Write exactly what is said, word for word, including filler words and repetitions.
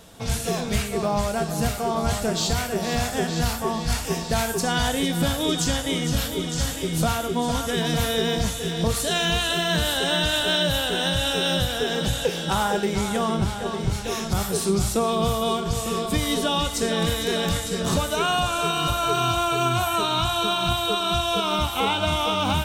میبارد سقامت شرح انما در تعریف او چنین فرموده حسین علیان ممسوسون فی ذات خدا.